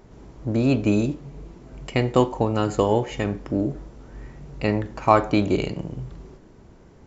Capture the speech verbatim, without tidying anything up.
B D Ketoconazole Shampoo and Cartigain